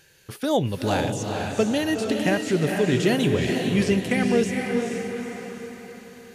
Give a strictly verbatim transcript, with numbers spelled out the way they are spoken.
film the blast, but managed to capture the footage anyway using cameras